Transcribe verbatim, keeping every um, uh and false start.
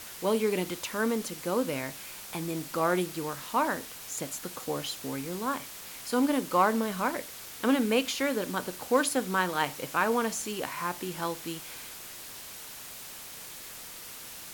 Well, you're going to determine to go there, and then guarding your heart sets the course for your life. So I'm going to guard my heart. I'm going to make sure that my, the course of my life, if I want to see a happy, healthy,